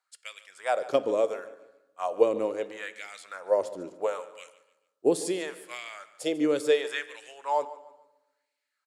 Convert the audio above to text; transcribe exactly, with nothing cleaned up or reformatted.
Pelicans. They got a couple other uh, well-known N B A guys on that roster as well. But we'll see if uh, Team U S A is able to hold on